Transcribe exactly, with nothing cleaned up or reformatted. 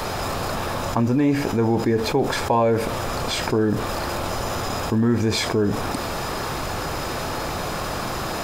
Underneath there will be a Torx five screw. Remove this screw.